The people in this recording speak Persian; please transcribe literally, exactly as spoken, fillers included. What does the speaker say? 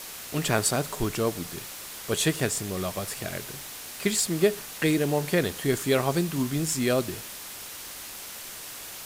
اون چند ساعت کجا بوده؟ با چه کسی ملاقات کرده؟ کریس میگه غیر ممکنه، توی فیرهاون دوربین زیاده.